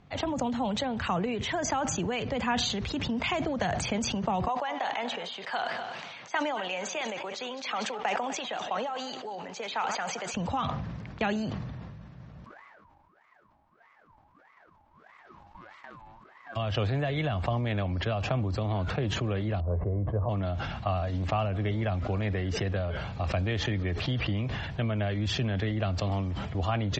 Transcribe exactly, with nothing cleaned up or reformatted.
川普总统正考虑撤销几位对他持批评态度的前情报高官的安全许可。下面我们连线美国之音常驻白宫记者黄耀一，为我们介绍详细的情况。耀一。呃，首先在伊朗方面呢，我们知道川普总统退出了伊朗核协议之后呢，啊、呃，引发了这个伊朗国内的一些的啊、呃、反对势力的批评。那么呢，于是呢，这个伊朗总统鲁哈尼这